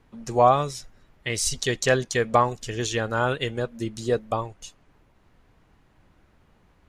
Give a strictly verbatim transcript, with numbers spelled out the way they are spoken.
vaudoises ainsi que quelques banques régionales émettent des billets de banque.